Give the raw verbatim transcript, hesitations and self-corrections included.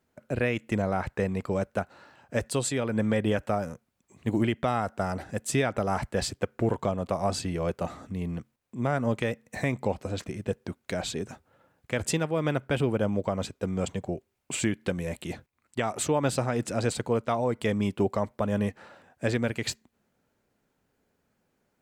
reittinä lähteä, niin kuin, että, että sosiaalinen media tai niin kuin ylipäätään, että sieltä lähteä sitten purkaa noita asioita, niin mä en oikein henkkohtaisesti itse tykkää siitä. Kert siinä voi mennä pesuveden mukana sitten myös niin kuin syyttömiäkin. Ja Suomessahan itse asiassa, kun oli tämä oikea Me Too-kampanja, niin esimerkiksi